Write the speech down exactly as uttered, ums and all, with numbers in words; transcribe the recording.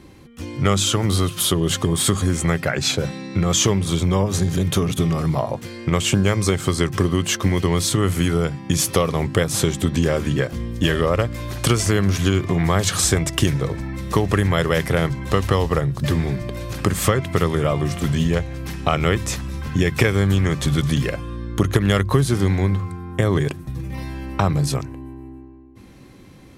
Nós somos as pessoas com o sorriso na caixa. Nós somos os novos inventores do normal. Nós sonhamos em fazer produtos que mudam a sua vida e se tornam peças do dia-a-dia. E agora, trazemos-lhe o mais recente Kindle, com o primeiro ecrã papel branco do mundo. Perfeito para ler à luz do dia, à noite e a cada minuto do dia. Porque a melhor coisa do mundo é ler. Amazon.